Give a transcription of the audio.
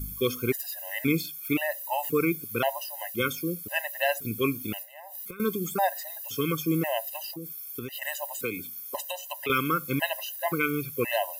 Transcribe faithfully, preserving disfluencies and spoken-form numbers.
Ικός χρήστης ερωίνης, φίλε, όφοριτ, μπράβο σου, μαγιά σου, δεν επηρεάζει την υπόλοιπη κοινωνία. Κάνει ό,τι γουστάρεις, είναι το σώμα σου, είναι ο εαυτός σου, το διαχειρίζεσαι όπως θέλεις. Ωστόσο το κλάμα, εμένα προσωπικά με κάνει πολύ άβολο.